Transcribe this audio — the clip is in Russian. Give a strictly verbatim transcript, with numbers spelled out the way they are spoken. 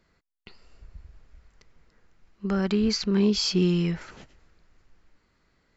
борис моисеев